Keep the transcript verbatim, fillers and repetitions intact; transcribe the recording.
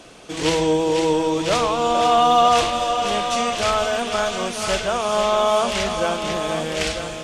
گویا یکی داره منو صدا میزنه